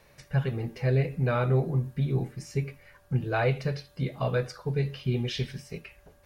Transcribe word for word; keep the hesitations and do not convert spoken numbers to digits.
Experimentelle Nano- und Biophysik und leitet die Arbeitsgruppe Chemische Physik.